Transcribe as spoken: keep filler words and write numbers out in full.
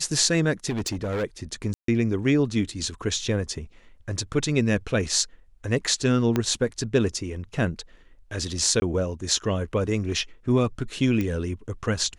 It's the same activity directed to concealing the real duties of Christianity and to putting in their place an external respectability and cant, as it is so well described by the English, who are peculiarly oppressed